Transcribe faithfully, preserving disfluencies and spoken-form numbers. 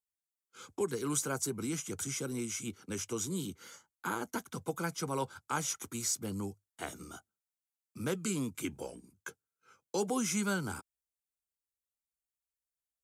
Podle ilustrace byl ještě příšernější, než to zní, a tak to pokračovalo až k písmenu M. Mebinky Bong. Obojživelná